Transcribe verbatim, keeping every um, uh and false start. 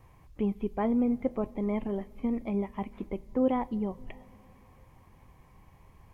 principalmente por tener relación en la arquitectura y obras.